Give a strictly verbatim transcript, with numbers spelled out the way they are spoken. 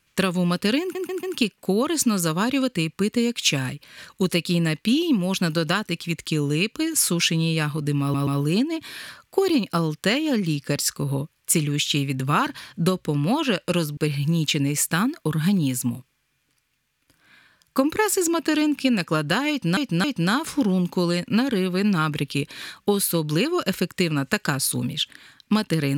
Траву материнки корисно заварювати і пити як чай. У такий напій можна додати квітки липи, сушені ягоди малини, корінь алтея лікарського. Цілющий відвар допоможе розбагнічений стан організму. Компреси з материнки накладають навіть на фурункули, нариви, набряки. Особливо ефективна така суміш. Материнка